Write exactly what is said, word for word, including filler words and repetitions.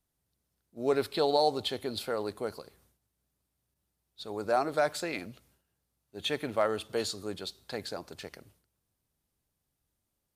would have killed all the chickens fairly quickly. So without a vaccine, the chicken virus basically just takes out the chicken.